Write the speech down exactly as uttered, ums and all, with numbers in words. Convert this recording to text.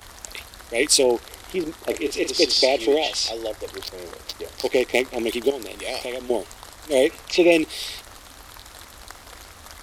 right? So he's like, it's it's, it's bad huge. for us. I love that we're saying it. Yeah. Okay, okay, I'm gonna keep going then. Yeah. Okay, I got more. All right. So then.